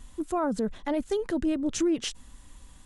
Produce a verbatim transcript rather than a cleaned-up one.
farther, and I think I'll be able to reach